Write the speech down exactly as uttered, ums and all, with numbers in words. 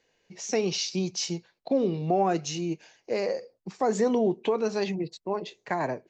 sem cheat, com mod, é, fazendo todas as missões. Cara,